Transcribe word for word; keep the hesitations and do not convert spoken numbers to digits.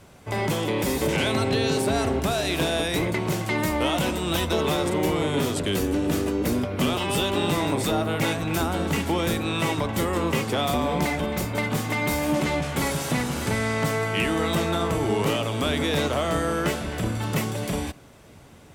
And I just had a payday. I didn't need the last whiskey. But I'm sitting on a Saturday night, waiting on my girl to call. You really know how to make it hurt.